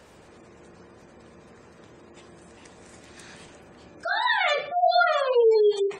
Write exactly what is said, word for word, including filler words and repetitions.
Good boy!